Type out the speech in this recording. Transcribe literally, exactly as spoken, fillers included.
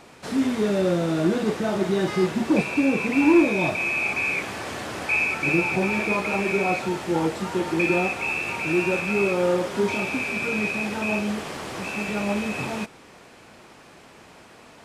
Si euh, le départ, eh bien, c'est du costaud, c'est du lourd. Et donc, premier temps d'intermédiation pour Titek Greda. Les adieux euh, pochent un tout petit peu, mais sont bien en ligne. Ils sont bien en ligne. trente